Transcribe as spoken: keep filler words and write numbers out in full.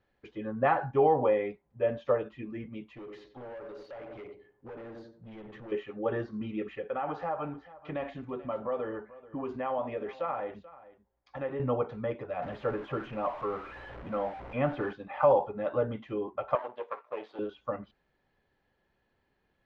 And that doorway then started to lead me to explore the psychic. What is the intuition? What is mediumship? And I was having connections with my brother who was now on the other side, and I didn't know what to make of that. And I started searching out for, you know, answers and help, and that led me to a couple different places from